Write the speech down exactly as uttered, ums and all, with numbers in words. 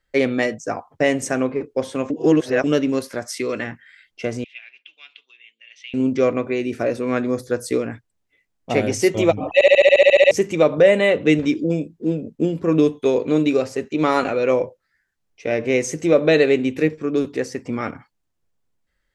e mezza pensano che possono o lo sia una dimostrazione, cioè significa che tu quanto puoi vendere se in un giorno credi di fare solo una dimostrazione, cioè Eh, che se ti va insomma, bene, se ti va bene vendi un, un- un prodotto, non dico a settimana, però cioè che se ti va bene vendi tre prodotti a settimana.